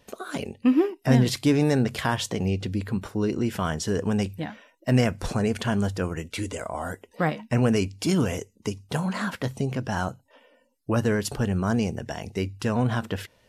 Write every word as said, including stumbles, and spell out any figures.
fine. Mm-hmm. And yeah. it's giving them the cash they need to be completely fine so that when they, yeah. and they have plenty of time left over to do their art. Right. And when they do it, they don't have to think about whether it's putting money in the bank. They don't have to